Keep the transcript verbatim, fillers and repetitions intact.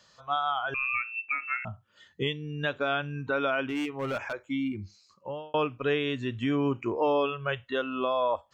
Innaka antal alimul hakim. All praise is due to Almighty Allah,